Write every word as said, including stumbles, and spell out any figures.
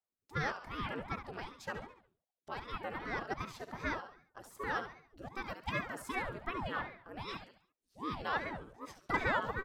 कार्यं कर्तुमैच्छम् पर्यटनमार्गदर्शकः अस्मान् द्रुतगत्या तस्य विपण्याम् अनयत्। येन हृष्टः